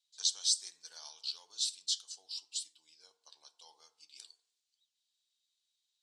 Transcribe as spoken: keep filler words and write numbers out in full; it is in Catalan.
Es va estendre als joves fins que fou substituïda per la toga viril.